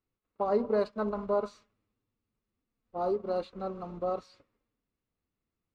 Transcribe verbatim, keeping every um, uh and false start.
five rational numbers, five rational numbers